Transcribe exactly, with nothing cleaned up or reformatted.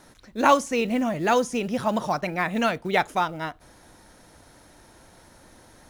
เล่าซีนให้หน่อยเล่าซีนที่เขามาขอแต่งงานให้หน่อยกูอยากฟังอะ